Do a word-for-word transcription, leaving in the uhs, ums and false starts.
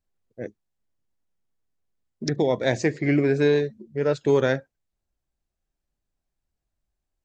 देखो अब ऐसे फील्ड में जैसे मेरा स्टोर है।